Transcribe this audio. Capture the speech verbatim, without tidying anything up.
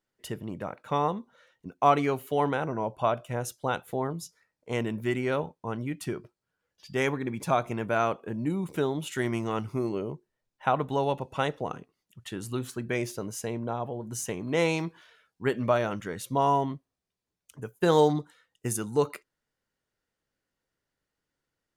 tivany dot com, in audio format on all podcast platforms, and in video on YouTube. Today we're going to be talking about a new film streaming on Hulu, How to Blow Up a Pipeline, which is loosely based on the same novel of the same name, written by Andres Malm. The film is a look